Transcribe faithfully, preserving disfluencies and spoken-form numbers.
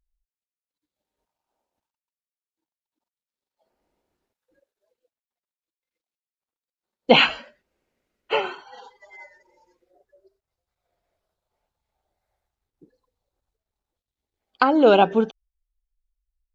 Allora, purtroppo